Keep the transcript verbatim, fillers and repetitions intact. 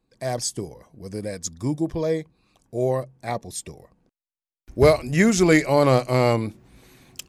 App Store, whether that's Google Play or Apple Store. Well, usually on a um,